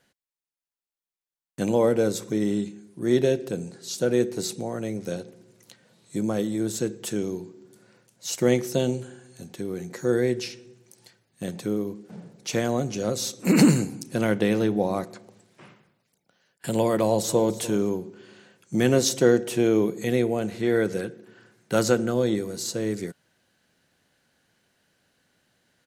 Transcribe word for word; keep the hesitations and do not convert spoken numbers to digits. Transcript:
And Lord, as we read it and study it this morning, that you might use it to strengthen and to encourage and to challenge us in our daily walk. And Lord, also to minister to anyone here that doesn't know you as Savior.